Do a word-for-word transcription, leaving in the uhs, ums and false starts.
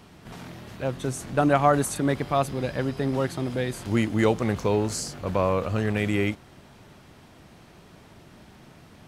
They've just done their hardest to make it possible that everything works on the base. We, we open and close about one hundred eighty-eight